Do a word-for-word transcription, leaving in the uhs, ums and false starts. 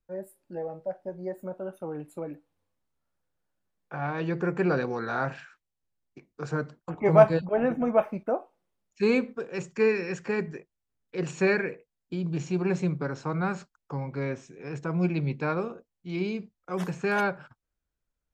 Es levantarte diez metros sobre el suelo. Ah, yo creo que la de volar. O sea, Aunque como va, que vueles muy bajito. sí, p- es que es que el ser invisible sin personas como que es- está muy limitado y aunque sea